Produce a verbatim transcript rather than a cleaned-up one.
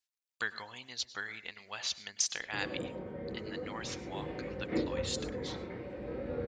Burgoyne is buried in Westminster Abbey, in the north walk of the cloisters.